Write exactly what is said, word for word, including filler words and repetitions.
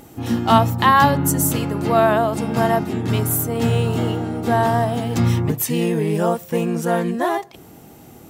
Off out to see the world and what I've been missing, but material things are not